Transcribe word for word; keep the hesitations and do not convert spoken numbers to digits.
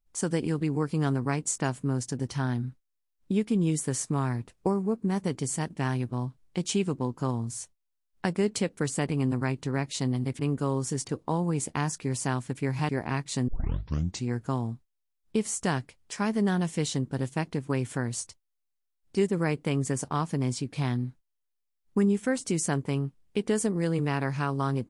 so that you'll be working on the right stuff most of the time. You can use the SMART or WHOOP method to set valuable, achievable goals. A good tip for setting in the right direction and hitting goals is to always ask yourself if you're heading your action to your goal. If stuck, try the non-efficient but effective way first. Do the right things as often as you can. When you first do something, it doesn't really matter how long it